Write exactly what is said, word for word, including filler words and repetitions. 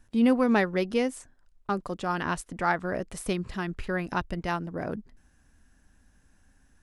Do you know where my rig is? Uncle John asked the driver, at the same time peering up and down the road.